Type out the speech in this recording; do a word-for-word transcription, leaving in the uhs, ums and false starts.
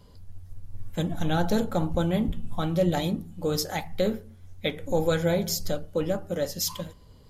When another component on the line goes active, it overrides the pull-up resistor.